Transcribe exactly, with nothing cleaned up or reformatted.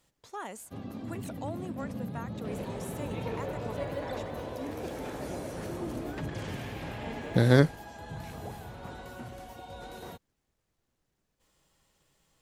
Plus, Quince only works with factories that use safe, ethical manufacturing. Uh-huh.